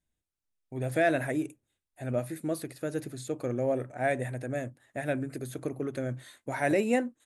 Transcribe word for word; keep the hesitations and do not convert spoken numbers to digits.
وده فعلا حقيقي. احنا بقى في في مصر اكتفاء ذاتي في السكر، اللي هو عادي، احنا تمام، احنا اللي بننتج السكر كله تمام. وحاليا